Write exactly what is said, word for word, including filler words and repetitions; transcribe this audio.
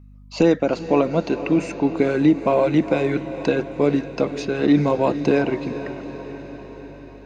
Seepärast pole mõtet uskuge liba libejutte, et valitakse ilmavaate järgi.